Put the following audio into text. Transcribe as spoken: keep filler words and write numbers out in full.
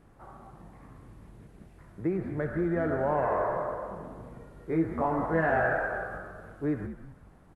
This material world is compared with